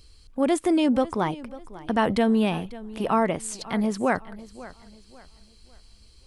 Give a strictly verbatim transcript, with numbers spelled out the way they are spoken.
What is the new book like about Daumier, the artist, and his work?